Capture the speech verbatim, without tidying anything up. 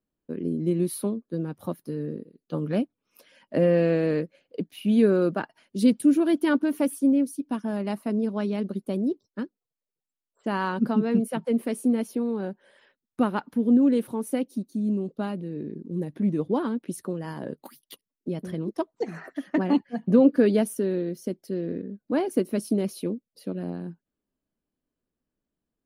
les, les leçons de ma prof de, d'anglais. Euh, et puis, euh, bah, j'ai toujours été un peu fascinée aussi par euh, la famille royale britannique. Hein. Ça a quand même une certaine fascination euh, par, pour nous, les Français, qui, qui n'ont pas de, on n'a plus de roi, hein, puisqu'on l'a euh, il y a très longtemps. Voilà. Donc, il euh, y a ce, cette, euh, ouais, cette fascination sur la